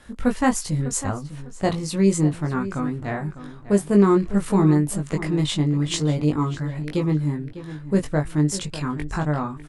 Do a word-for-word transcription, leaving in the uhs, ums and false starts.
professed to himself that his reason for not going there was the non-performance of the commission which Lady Ongar had given him with reference to Count Pateroff.